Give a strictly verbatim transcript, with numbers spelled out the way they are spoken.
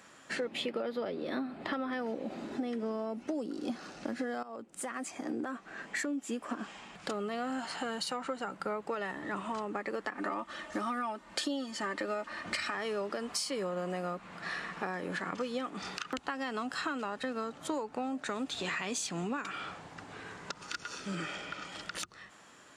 是皮革座椅，他们还有那个布椅，但是要加钱的升级款。等那个销售小哥过来，然后把这个打着，然后让我听一下这个柴油跟汽油的那个呃有啥不一样。大概能看到这个做工整体还行吧。嗯。